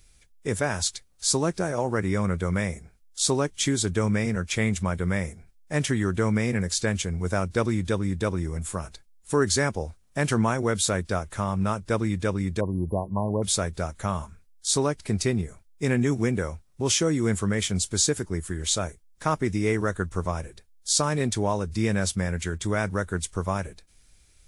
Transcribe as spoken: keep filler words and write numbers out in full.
If asked, select I already own a domain. Select choose a domain or change my domain. Enter your domain and extension without www in front. For example, enter my website dot com, not w w w dot my website dot com. Select continue. In a new window, we'll show you information specifically for your site. Copy the A record provided. Sign in to Wallet D N S Manager to add records provided.